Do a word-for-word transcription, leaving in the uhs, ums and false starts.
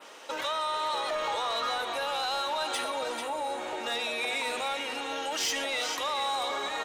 وغدا وجهه نيرا مشرقا